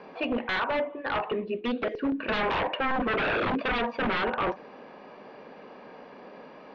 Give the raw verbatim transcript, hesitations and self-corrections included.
heutigen Arbeiten auf dem Gebiet der Supraleitung wurde er international ausgezeichnet.